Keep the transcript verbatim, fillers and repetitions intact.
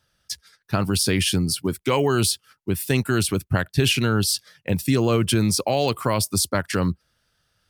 conversations with goers, with thinkers, with practitioners, and theologians all across the spectrum.